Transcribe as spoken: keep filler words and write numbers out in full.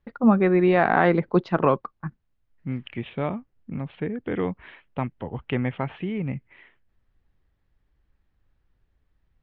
Es como que diría, ah, él escucha rock. Mm, quizá, no sé, pero tampoco es que me fascine.